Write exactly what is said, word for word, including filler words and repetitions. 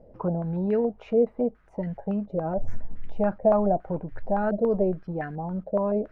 Ekonomio ĉefe centriĝas ĉirkaŭ la produktado de diamantoj,